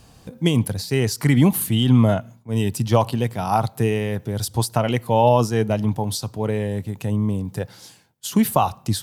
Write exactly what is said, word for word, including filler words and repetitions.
Mentre se scrivi un film, quindi ti giochi le carte per spostare le cose, dargli un po' un sapore che, che hai in mente. Sui fatti,